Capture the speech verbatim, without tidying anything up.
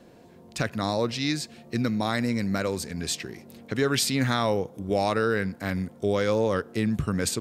technologies in the mining and metals industry. Have you ever seen how water and, and oil are impermissible?